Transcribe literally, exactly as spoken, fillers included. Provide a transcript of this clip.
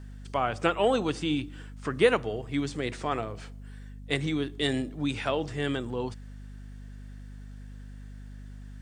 despised. Not only was he forgettable, he was made fun of, and he was, and we held him in low